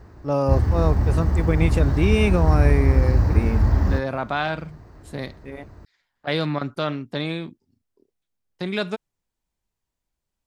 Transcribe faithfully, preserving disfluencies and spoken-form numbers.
Los juegos que son tipo Initial D, como de Grid. De derrapar, sí. Sí. Hay un montón. Tenéis los dos